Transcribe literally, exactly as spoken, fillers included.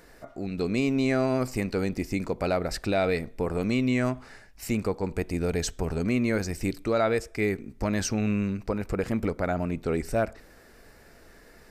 un dominio, ciento veinticinco palabras clave por dominio, cinco competidores por dominio. Es decir, tú a la vez que pones un, pones por ejemplo para monitorizar